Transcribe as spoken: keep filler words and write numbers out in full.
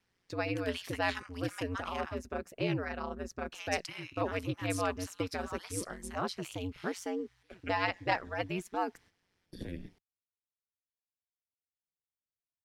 Dwayne was, because I've listened to all of his books and read all of his books, but but when he came on to speak, I was like, you are not the same person that that read these books.